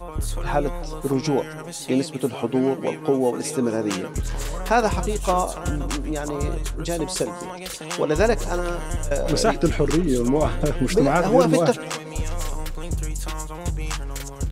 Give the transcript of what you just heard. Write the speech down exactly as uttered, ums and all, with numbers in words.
حالة رجوع في نسبة الحضور والقوة والاستمرارية. هذا حقيقة يعني جانب سلبي، ولذلك أنا مساحة الحرية والمجتمعات هو في